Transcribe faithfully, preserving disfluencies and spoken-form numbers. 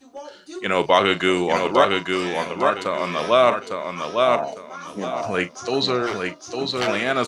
You know, Bagagoo on the Bagagoo on the Marta on the left, on the left, on the left. Like those are like those are Lyanna's